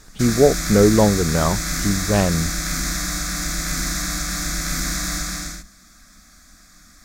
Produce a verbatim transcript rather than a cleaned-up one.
He walked no longer now, he ran.